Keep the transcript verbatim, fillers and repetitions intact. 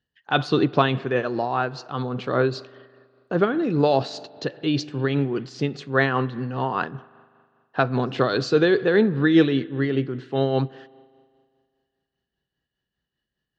Absolutely playing for their lives, are Montrose. They've only lost to East Ringwood since round nine, have Montrose. So they're, they're in really, really good form.